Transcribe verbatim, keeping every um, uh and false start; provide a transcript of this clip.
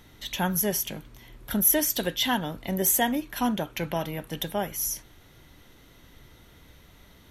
transistor consists of a channel in the semiconductor body of the device.